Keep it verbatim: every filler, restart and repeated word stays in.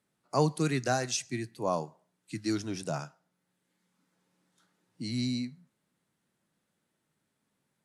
autoridade espiritual que Deus nos dá. E